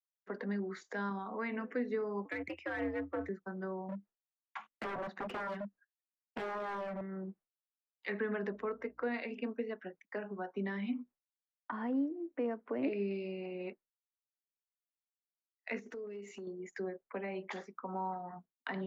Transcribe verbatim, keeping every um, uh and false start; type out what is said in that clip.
deporte me gustaba. Bueno, pues yo practiqué varios deportes cuando era más pequeña. Em, el primer deporte con el que empecé a practicar fue patinaje. Ay, vea pues. Eh, estuve, sí, estuve por ahí casi como año